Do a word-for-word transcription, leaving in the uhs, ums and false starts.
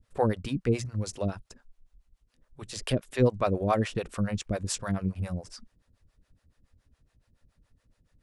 for a deep basin was left, which is kept filled by the watershed furnished by the surrounding hills.